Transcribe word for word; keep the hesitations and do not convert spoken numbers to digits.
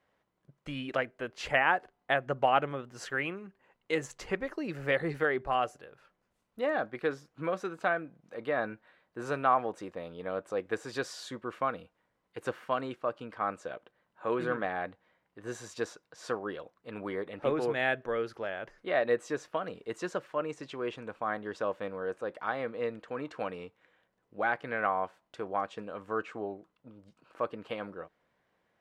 the like the chat at the bottom of the screen is typically very, very positive. Yeah, because most of the time, again, this is a novelty thing, you know, it's like, this is just super funny. It's a funny fucking concept. Hoes mm-hmm. are mad. This is just surreal and weird. And people, Hoes mad, bros glad. Yeah, and it's just funny. It's just a funny situation to find yourself in where it's like, I am in twenty twenty whacking it off to watching a virtual fucking cam girl.